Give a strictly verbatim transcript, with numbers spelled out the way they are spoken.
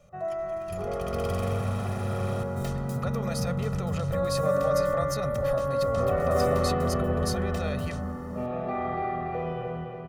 Готовность объекта уже превысила двадцать процентов, отметил депутат Новосибирского горсовета Евгений